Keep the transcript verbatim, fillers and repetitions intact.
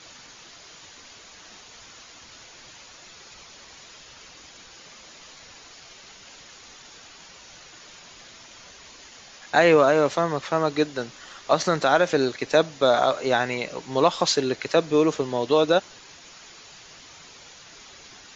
ايوه ايوه، فاهمك فاهمك جدا. اصلا انت عارف الكتاب، آه، يعني ملخص اللي الكتاب بيقوله في الموضوع ده.